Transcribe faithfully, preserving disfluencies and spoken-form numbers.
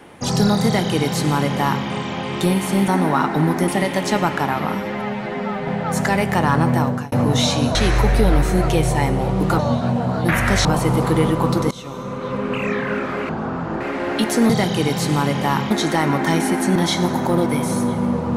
人の手だけで摘まれた厳選なのは表された茶葉からは疲れからあなたを解放し故郷の風景さえも浮かぶ懐かしませてくれることでしょう。いつの手だけで摘まれた時代も大切な詩の心です。